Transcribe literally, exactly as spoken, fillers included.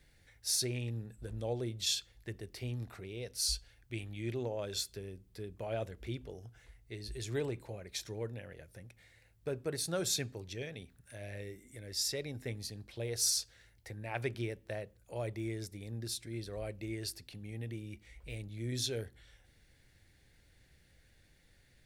seeing the knowledge that the team creates being utilised to, to, by other people is, is really quite extraordinary, I think. But but it's no simple journey. Uh, you know, setting things in place to navigate that ideas to industries or ideas to community and user.